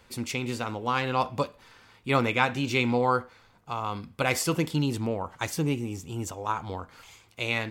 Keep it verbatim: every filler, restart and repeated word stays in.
some changes on the line and all, but, you know, and they got D J Moore, um, but I still think he needs more. I still think he needs, he needs a lot more. And